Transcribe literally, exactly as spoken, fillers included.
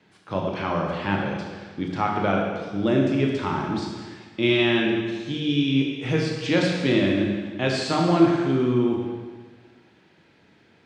called The Power of Habit. We've talked about it plenty of times, and he has just been, as someone who